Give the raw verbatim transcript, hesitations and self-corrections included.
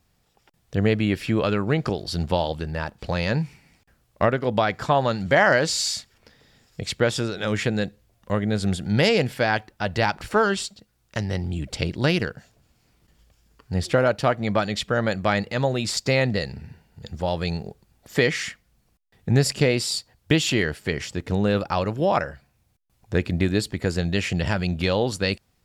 There may be a few other wrinkles involved in that plan. Article by Colin Barris expresses the notion that organisms may, in fact, adapt first and then mutate later. And they start out talking about an experiment by an Emily Standen involving fish. In this case, bichir fish that can live out of water. They can do this because in addition to having gills, they